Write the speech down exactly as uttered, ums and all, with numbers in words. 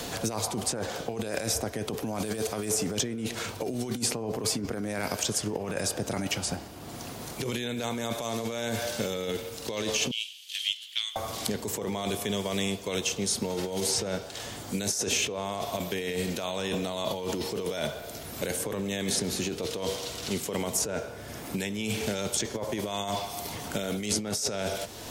zástupce O D S, také TOP nula devět a Věcí veřejných. O úvodní slovo prosím premiéra a předsedu O D S Petra Nečase. Dobrý den, dámy a pánové. Koaliční devítka jako formát definovaný koaliční smlouvou se dnes sešla, aby dále jednala o důchodové reformě. Myslím si, že tato informace není překvapivá. My jsme se